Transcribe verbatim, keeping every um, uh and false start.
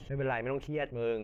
ไม่เป็นไรไม่ต้องเครียดมึง